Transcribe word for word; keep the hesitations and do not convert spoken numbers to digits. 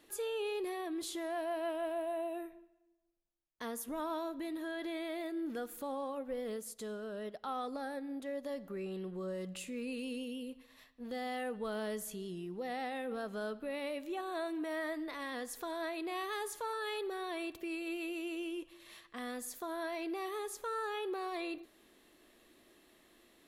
Teen Hampshire. As Robin Hood in the forest stood, all under the greenwood tree, there was he ware of a brave young man, as fine as fine might be, as fine as fine might be.